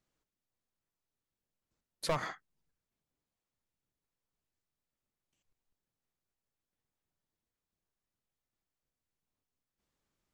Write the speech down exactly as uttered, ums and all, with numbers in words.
صح.